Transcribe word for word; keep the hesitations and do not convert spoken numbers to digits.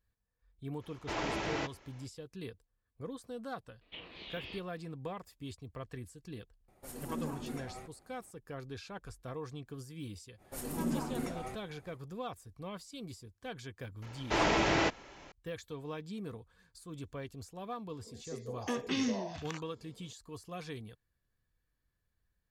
Ему только что исполнилось пятьдесят лет. Грустная дата. Как пел один бард в песне про тридцать лет. А потом начинаешь спускаться, каждый шаг осторожненько взвейся. В пятьдесят это так же, как в двадцать, ну а в семьдесят так же, как в десять. Так что Владимиру, судя по этим словам, было сейчас двадцать лет. Он был атлетического сложения.